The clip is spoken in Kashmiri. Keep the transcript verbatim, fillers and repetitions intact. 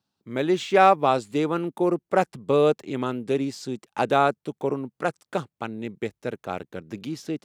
ملایشیا واسدیون کوٚر پرٛٮ۪تھ بٲتھ ایٖماندٲری سۭتۍ ادا تہٕ کوٚرُن پرٛٮ۪تھ کانٛہہ پننہِ بہتر کارکردٕگی سۭتۍ۔